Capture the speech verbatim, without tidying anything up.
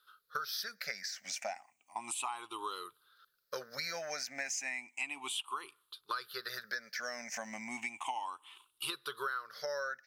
Her suitcase was found on the side of the road. A wheel was missing, and it was scraped, like it had been thrown from a moving car, hit the ground hard,